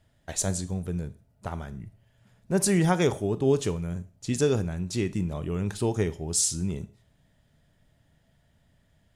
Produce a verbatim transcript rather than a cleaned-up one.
百三十公分的大鳗鱼。那至于它可以活多久呢？其实这个很难界定哦。有人说可以活十年，